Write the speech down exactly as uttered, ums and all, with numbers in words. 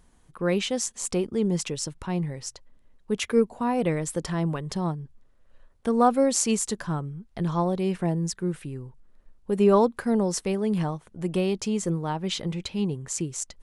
gracious, stately mistress of Pinehurst, which grew quieter as the time went on. The lovers ceased to come, and holiday friends grew few. With the old colonel's failing health, the gaieties and lavish entertaining ceased.